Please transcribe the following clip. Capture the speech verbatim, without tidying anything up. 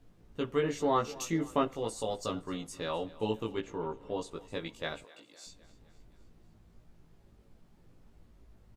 The British launched two frontal assaults on Breed's Hill, both of which were repulsed with heavy casualties.